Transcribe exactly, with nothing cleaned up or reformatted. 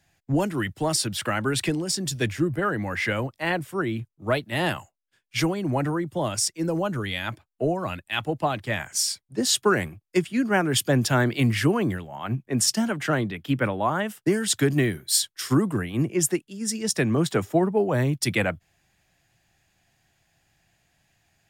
Wondery Plus subscribers can listen to The Drew Barrymore Show ad-free right now. Join Wondery Plus in the Wondery app or on Apple Podcasts. This spring, if you'd rather spend time enjoying your lawn instead of trying to keep it alive, there's good news. TruGreen is the easiest and most affordable way to get a